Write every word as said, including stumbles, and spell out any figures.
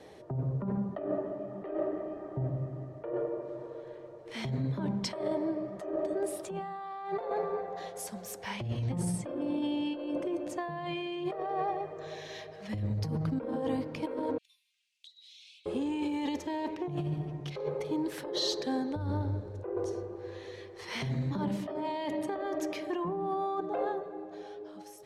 Hvem har tent den stjernen som speiles i ditt øye? Hvem tok mørket bort, hyrde blikk din første natt? Hvem har flettet kronen